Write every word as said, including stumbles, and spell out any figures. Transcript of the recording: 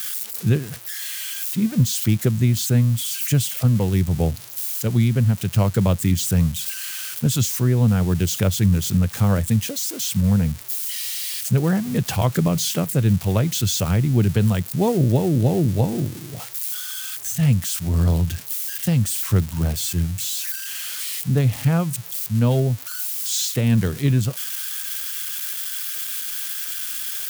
To even speak of these things, just unbelievable that we even have to talk about these things. Missus Friel and I were discussing this in the car, I think just this morning, that we're having to talk about stuff that in polite society would have been like, whoa, whoa, whoa, whoa. Thanks, world. Thanks, progressives. They have no standard. It is